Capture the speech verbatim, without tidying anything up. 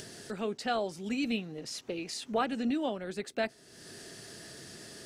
Hotels leaving this space. Why do the new owners expect